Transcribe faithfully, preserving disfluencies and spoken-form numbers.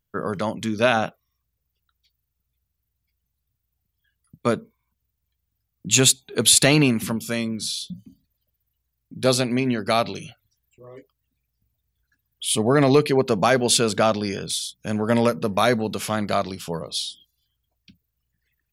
or, or don't do that. But just abstaining from things doesn't mean you're godly. Right. So we're going to look at what the Bible says godly is, and we're going to let the Bible define godly for us.